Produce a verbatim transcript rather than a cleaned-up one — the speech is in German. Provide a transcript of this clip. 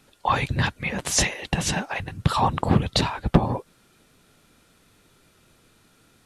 Eugen hat mir erzählt, dass er einen Braunkohletagebau